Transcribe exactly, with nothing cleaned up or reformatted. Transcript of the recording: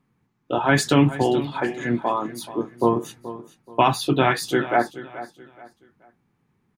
The histone fold hydrogen bonds with both phosphodiester bacteria.